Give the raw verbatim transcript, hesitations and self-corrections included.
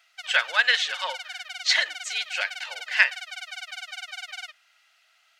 转弯的时候趁机转头看。